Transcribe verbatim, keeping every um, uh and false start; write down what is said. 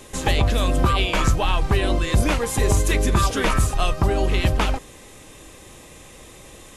Fame comes with ease, while realists, lyricists stick to the streets of real hip-hop.